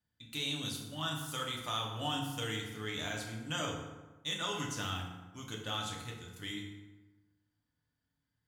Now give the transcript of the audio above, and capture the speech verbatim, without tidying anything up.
The game was one thirty-five one thirty-three as we know. In overtime, Luka Doncic hit the three